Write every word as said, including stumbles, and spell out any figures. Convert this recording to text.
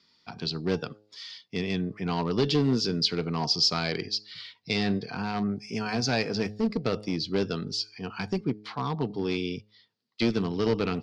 There's a rhythm in, in, in all religions and sort of in all societies. And, um, you know, as I, as I think about these rhythms, you know, I think we probably do them a little bit